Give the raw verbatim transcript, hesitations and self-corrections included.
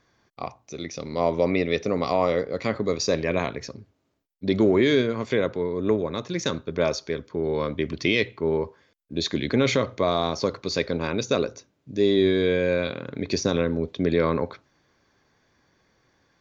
att liksom, ja, vara medveten om att ja, jag, jag kanske behöver sälja det här liksom. Det går ju, har flera på att låna till exempel brädspel på bibliotek, och du skulle ju kunna köpa saker på second hand istället. Det är ju mycket snällare mot miljön och